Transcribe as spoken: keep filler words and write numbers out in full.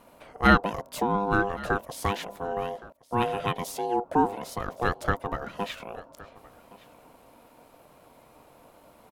I'll be up to a long conversation for me. Right ahead to see you prove yourself. We'll talk about history.